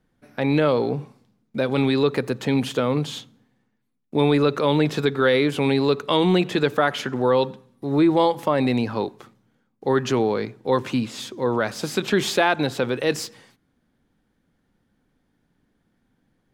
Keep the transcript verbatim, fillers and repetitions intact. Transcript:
I know that when we look at the tombstones, when we look only to the graves, when we look only to the fractured world, we won't find any hope or joy or peace or rest. That's the true sadness of it. It's